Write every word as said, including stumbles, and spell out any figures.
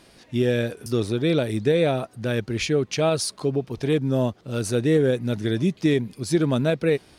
je dozorela ideja, da je prišel čas, ko bo potrebno zadeve nadgraditi oziroma najprej